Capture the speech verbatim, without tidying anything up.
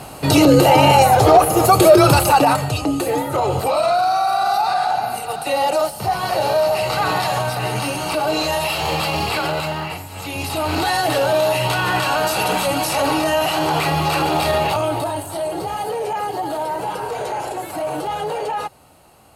너스적거려나 사람 이대로 살아 잘릴 거야 지좀 말아 저도 괜찮아